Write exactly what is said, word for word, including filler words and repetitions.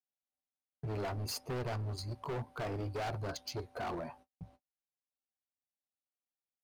Pri la mistera muziko kaj rigardas ĉirkaŭe.